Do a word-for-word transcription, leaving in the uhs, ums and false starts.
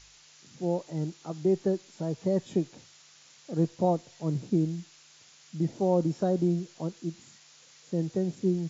for an updated psychiatric report on him before deciding on its sentencing